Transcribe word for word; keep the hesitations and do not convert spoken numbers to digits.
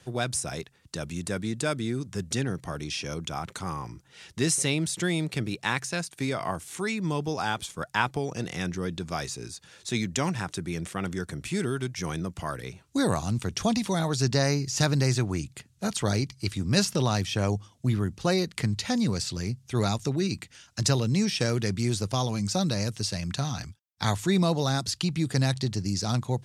website, w w w dot the dinner party show dot com. This same stream can be accessed via our free mobile apps for Apple and Android devices, so you don't have to be in front of your computer to join the party. We're on for twenty-four hours a day, seven days a week. That's right. If you miss the live show, we replay it continuously throughout the week until a new show debuts the following Sunday at the same time. Our free mobile apps keep you connected to these Encore